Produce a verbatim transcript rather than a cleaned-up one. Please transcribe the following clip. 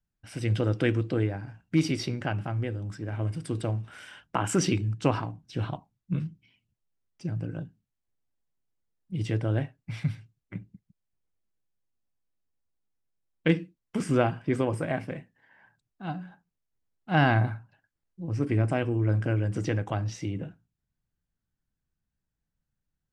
事情做得对不对呀、比起情感方面的东西呢，他们就注重把事情做好就好。嗯，这样的人，你觉得嘞？诶，不是啊，其实我是 F 诶。啊啊，我是比较在乎人跟人之间的关系的。